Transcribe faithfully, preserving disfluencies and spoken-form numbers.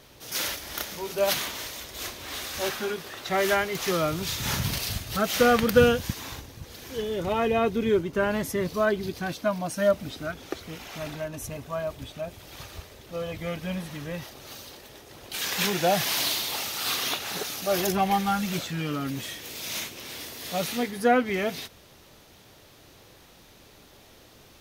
Burada oturup çaylarını içiyorlarmış. Hatta burada e, hala duruyor. Bir tane sehpa gibi taştan masa yapmışlar. İşte kendilerine sehpa yapmışlar. Böyle gördüğünüz gibi burada böyle zamanlarını geçiriyorlarmış. Aslında güzel bir yer.